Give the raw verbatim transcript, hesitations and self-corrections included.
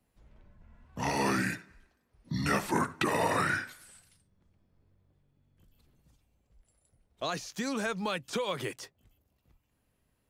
I never die. I still have my target.